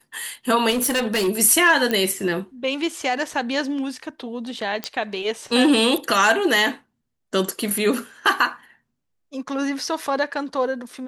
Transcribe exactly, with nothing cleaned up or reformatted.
Realmente era bem viciada nesse, né? Bem viciada, sabia as músicas tudo já de cabeça. Uhum, claro, né? Tanto que viu. Inclusive, sou fã da cantora do filme